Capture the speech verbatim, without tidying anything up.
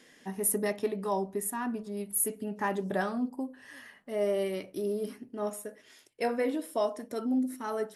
a receber aquele golpe, sabe? De se pintar de branco. É, e, nossa, eu vejo foto e todo mundo fala